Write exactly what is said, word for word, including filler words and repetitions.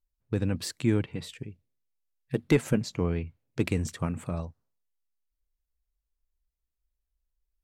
with an obscured history, a different story begins to unfurl.